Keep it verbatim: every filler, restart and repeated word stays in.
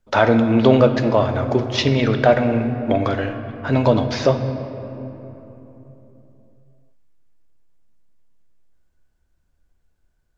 다른 운동 같은 거 안 하고 취미로 다른 뭔가를 하는 건 없어?